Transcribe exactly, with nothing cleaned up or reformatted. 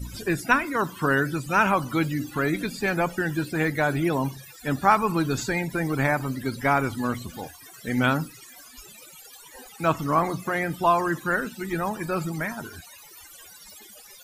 It's not your prayers. It's not how good you pray. You could stand up here and just say, hey, God, heal them. And probably the same thing would happen because God is merciful. Amen? Nothing wrong with praying flowery prayers, but, you know, it doesn't matter.